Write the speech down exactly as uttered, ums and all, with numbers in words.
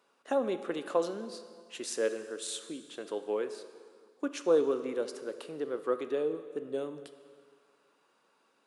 "Tell me, pretty cousins," she said in her sweet, gentle voice, "which way will lead us to the kingdom of Ruggedo, the Gnome King?"